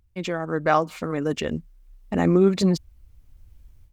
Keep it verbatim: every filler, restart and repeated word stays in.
teenager, I rebelled from religion, and I moved in